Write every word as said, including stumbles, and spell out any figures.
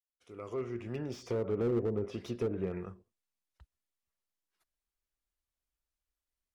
De la revue du ministère de l'aéronautique italienne.